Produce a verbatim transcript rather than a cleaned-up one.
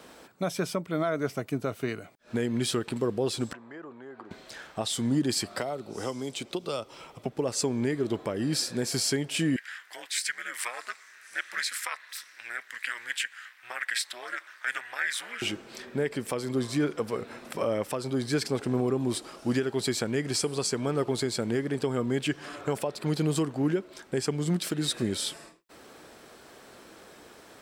Na sessão plenária desta quinta-feira. Né, ministro Joaquim Barbosa, sendo o primeiro negro a assumir esse cargo, realmente toda a população negra do país, né, se sente com autoestima elevada, né, por esse fato, né, porque realmente marca a história, ainda mais hoje, né, que fazem dois dias, fazem dois dias que nós comemoramos o Dia da Consciência Negra, estamos na Semana da Consciência Negra, então realmente é um fato que muito nos orgulha, né, e estamos muito felizes com isso.